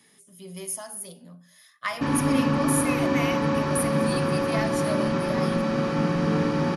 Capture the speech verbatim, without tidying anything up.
viver sozinho. Aí eu me inspirei em você, né? Porque você vive viajando.